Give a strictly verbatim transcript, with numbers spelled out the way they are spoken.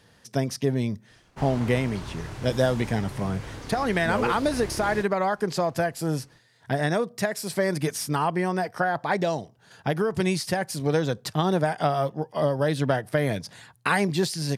Thanksgiving home game each year. That that would be kind of fun. I'm telling you, man, no, I'm, I'm as excited about Arkansas, Texas. I, I know Texas fans get snobby on that crap. I don't. I grew up in East Texas where there's a ton of uh, uh, Razorback fans. I'm just as